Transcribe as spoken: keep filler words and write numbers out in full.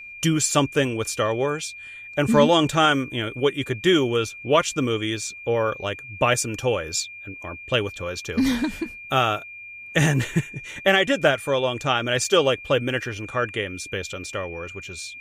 do something with Star Wars. And for mm-hmm. a long time, you know, what you could do was watch the movies or like buy some toys and or play with toys too. uh, and and I did that for a long time, and I still like play miniatures and card games based on Star Wars, which is